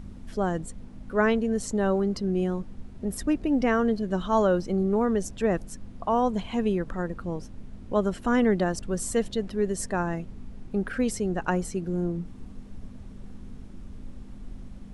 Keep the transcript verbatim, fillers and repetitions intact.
Floods, grinding the snow into meal, and sweeping down into the hollows in enormous drifts all the heavier particles, while the finer dust was sifted through the sky, increasing the icy gloom.